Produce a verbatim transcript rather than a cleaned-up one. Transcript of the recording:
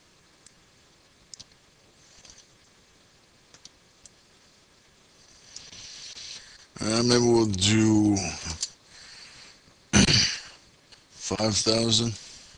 Uh, maybe we'll do five thousand.